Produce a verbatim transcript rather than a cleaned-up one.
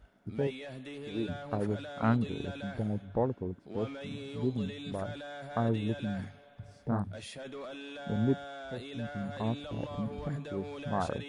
من يهده الله فلا مضل له ومن يضلل فلا هادي له. أشهد أن لا إله إلا الله وحده لا شريك له